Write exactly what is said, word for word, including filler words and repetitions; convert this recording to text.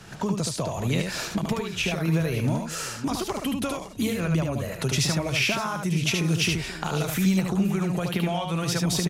racconta storie, ma poi ci arriveremo. Ma soprattutto ieri l'abbiamo detto, ci siamo lasciati dicendoci alla fine comunque in un qualche modo noi siamo sempre